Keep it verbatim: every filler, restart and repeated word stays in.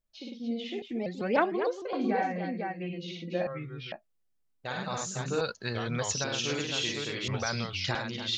Çirkinleşiyor mevzu. Yani bunu nasıl engelleyelim bir ilişkide? Yani aslında e, mesela şöyle bir şey söyleyeyim, ben kendi